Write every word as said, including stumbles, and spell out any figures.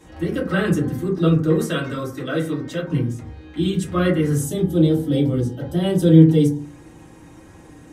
Take a glance at the foot-long dosa and those delightful chutneys. Each bite is a symphony of flavors, a dance on your taste